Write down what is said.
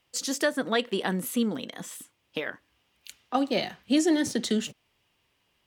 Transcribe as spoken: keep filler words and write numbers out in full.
just doesn't like the unseemliness here. Oh, yeah. He's an institution.